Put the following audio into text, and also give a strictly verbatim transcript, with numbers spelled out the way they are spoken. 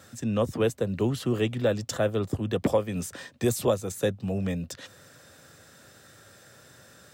In Northwest and those who regularly travel through the province, this was a sad moment.